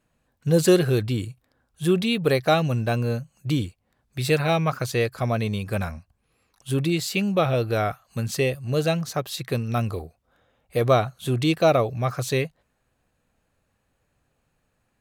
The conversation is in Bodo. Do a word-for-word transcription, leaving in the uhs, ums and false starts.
नोजोर हो दि जुदि ब्रेकआ मोनदाङो दि बिसोरहा माखासे खामानिनि गोनां, जुदि सिं बाहागोआ मोनसे मोजां साफ-सिखोन नांगौ, एबा जुदि काराव माखासे